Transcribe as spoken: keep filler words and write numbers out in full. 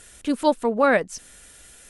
Too full for words.